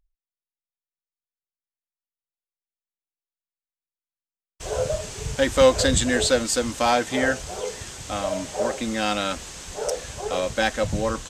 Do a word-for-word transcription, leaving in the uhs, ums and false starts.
Hey folks, Engineer seven seven five here, um, working on a, a backup water